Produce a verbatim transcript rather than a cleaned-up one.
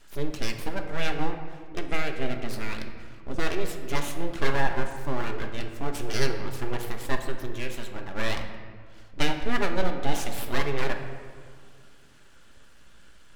Thinking from a grammar and variegated design, without any suggestion, color, or form of the unfortunate animals from which their substance and juices were derived. They appeared on little dishes floating out of